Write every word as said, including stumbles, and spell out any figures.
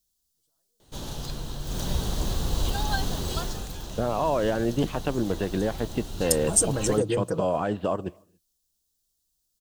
اه يعني دي حسب المزاج، اللي هي حته آه، حسب تحط شويه مزاجك انت بقى. شطه، عايز قرن